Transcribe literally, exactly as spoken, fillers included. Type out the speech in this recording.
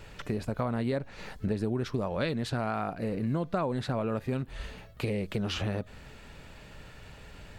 que destacaban ayer desde Gure Esku dago, ¿eh? en esa eh, nota o en esa valoración que, que nos... Eh,